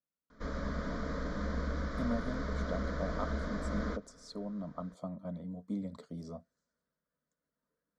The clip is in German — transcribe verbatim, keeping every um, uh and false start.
Immerhin stand bei acht von zehn Rezessionen am Anfang eine Immobilienkrise.